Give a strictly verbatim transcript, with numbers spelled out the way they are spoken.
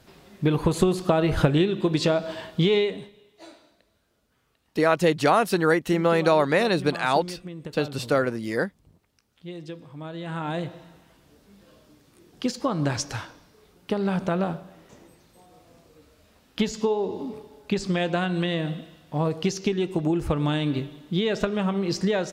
बिलखुसूस कारी खलील को बिचा ये Deontay Johnson, your eighteen million dollar man, has been out since the start of the year. ये जब हमारे यहाँ आए किसको अंदाज था कि अल्लाह ताला किसको किस मैदान में और किसके लिए कबूल फरमाएंगे। ये असल में हम इसलिए